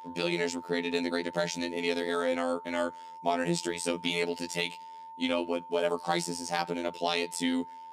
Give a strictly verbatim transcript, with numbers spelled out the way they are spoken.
billionaires were created in the Great Depression than any other era in our in our modern history. So being able to take, you know, what whatever crisis has happened and apply it to